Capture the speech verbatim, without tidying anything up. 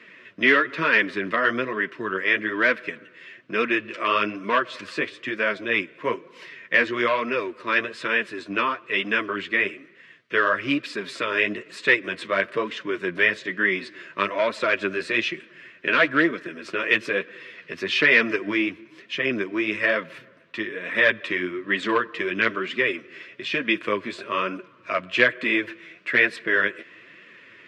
New York Times environmental reporter Andrew Revkin noted on March the sixth, two thousand eight, quote, "As we all know, climate science is not a numbers game. There are heaps of signed statements by folks with advanced degrees on all sides of this issue." And I agree with him. It's not. It's a. It's a shame that we. Shame that we have to had to resort to a numbers game. It should be focused on objective, transparent